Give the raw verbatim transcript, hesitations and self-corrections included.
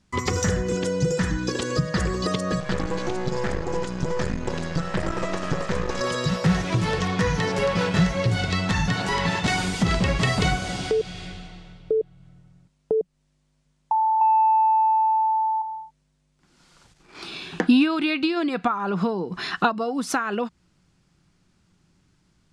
यो radio Nepal हो। अब उसालो